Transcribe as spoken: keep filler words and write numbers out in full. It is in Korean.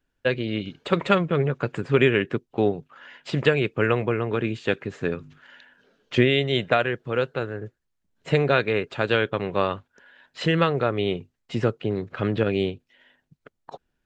갑자기 청천벽력 같은 소리를 듣고 심장이 벌렁벌렁거리기 시작했어요. 주인이 나를 버렸다는 생각에 좌절감과 실망감이 뒤섞인 감정이